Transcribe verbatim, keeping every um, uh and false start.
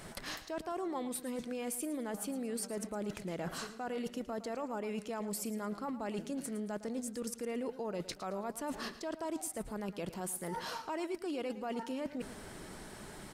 Ճարտարում ամուսնու հետ միասին մնացին մյուս վեց բալիկները։ Վառելիքի պատճառով Արևիկի ամուսինն անգամ բալիկին ծննդատնից դուրս գրելու օրը չկարողացավ ճարտարից Ստեփանակերտ հասնել։ Արևիկը երեք բալիկի հետ